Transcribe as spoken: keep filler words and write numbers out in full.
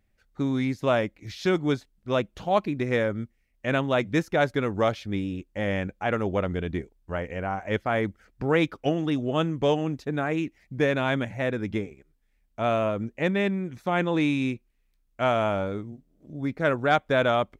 who he's like, Suge was like talking to him, and I'm like, this guy's going to rush me, and I don't know what I'm going to do, right? And I, if I break only one bone tonight, then I'm ahead of the game. Um, and then finally, uh, we kind of wrap that up,